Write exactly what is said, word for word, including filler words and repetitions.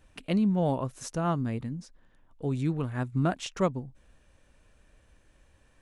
any more of the Star Maidens, or you will have much trouble.